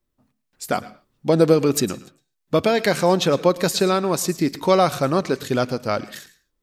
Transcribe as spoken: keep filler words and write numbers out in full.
סתם, בוא נדבר ברצינות. בפרק האחרון של הפודקאסט שלנו עשיתי את כל ההכנות לתחילת התהליך.